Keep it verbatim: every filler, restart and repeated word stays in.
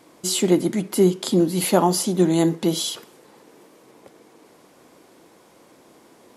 Messieurs les députés, qui nous différencie de l'U M P